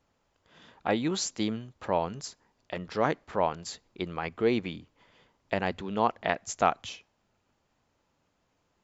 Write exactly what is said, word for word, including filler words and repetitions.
I use Steamed prawns and dried prawns in my gravy and I do not add starch